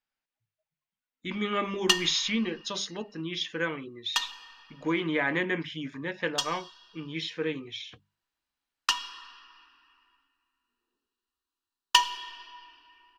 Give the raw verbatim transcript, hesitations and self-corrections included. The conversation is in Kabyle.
Imi amur wis sin d tasleḍt n yisefra-ines, deg wayen yeɛnan amek yebna talɣa n yisefra-ines.